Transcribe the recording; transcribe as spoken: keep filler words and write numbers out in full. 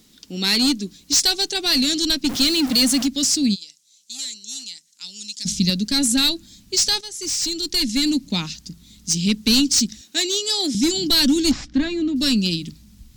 O marido estava trabalhando na pequena empresa que possuía e Aninha, a única filha do casal, estava assistindo T V no quarto. De repente, Aninha ouviu um barulho estranho no banheiro.